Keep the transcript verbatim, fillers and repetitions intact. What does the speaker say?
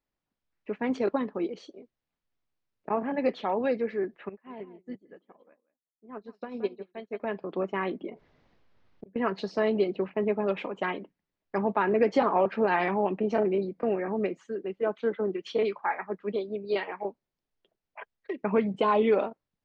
就番茄罐头也行。然后它那个调味就是纯看你自己的调味，你想吃酸一点就番茄罐头多加一点，你不想吃酸一点就番茄罐头少加一点。然后把那个酱熬出来，然后往冰箱里面一冻，然后每次每次要吃的时候你就切一块，然后煮点意面，然后然后一加热，